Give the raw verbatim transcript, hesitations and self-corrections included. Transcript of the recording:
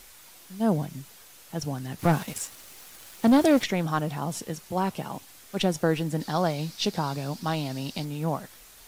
No one has won that prize. Another extreme haunted house is Blackout, which has versions in L A, Chicago, Miami, and New York.